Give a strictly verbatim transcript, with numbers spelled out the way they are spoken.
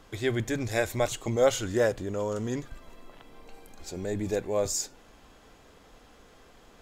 here we didn't have much commercial yet, you know what I mean? So maybe that was